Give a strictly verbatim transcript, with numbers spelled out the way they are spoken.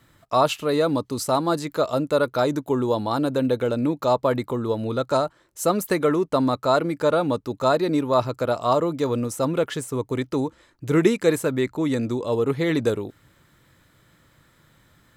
ಆಶ್ರಯ ಮತ್ತು ಸಾಮಾಜಿಕ ಅಂತರ ಕಾಯ್ದುಕೊಳ್ಳುವ ಮಾನದಂಡಗಳನ್ನು ಕಾಪಾಡಿಕೊಳ್ಳುವ ಮೂಲಕ ಸಂಸ್ಥೆಗಳು ತಮ್ಮ ಕಾರ್ಮಿಕರ ಮತ್ತು ಕಾರ್ಯನಿರ್ವಾಹಕರ ಆರೋಗ್ಯವನ್ನು ಸಂರಕ್ಷಿಸುವ ಕುರಿತು ದೃಢೀಕರಿಸಬೇಕು ಎಂದು ಅವರು ಹೇಳಿದರು.